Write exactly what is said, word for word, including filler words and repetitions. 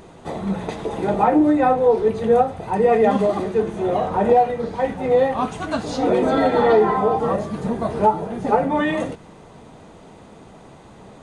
말모이 하고 외치면 아리아리 한번 외쳐주세요. 아리아리는 파이팅에 시민이가 있고. 자, 말모이.